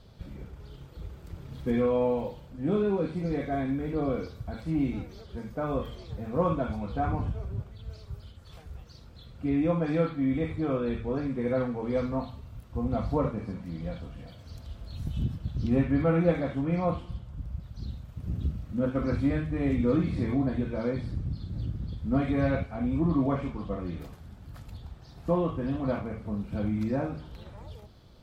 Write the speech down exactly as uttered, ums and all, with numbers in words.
Pero yo debo decir que acá en Melo, así sentados en ronda como estamos, que Dios me dio el privilegio de poder integrar un gobierno con una fuerte sensibilidad social. Y desde el primer día que asumimos, nuestro presidente, y lo dice una y otra vez, no hay que dar a ningún uruguayo por perdido. Todos tenemos la responsabilidad